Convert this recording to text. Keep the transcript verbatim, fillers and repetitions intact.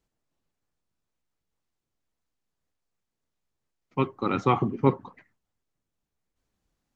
فكر يا صاحبي، فكر.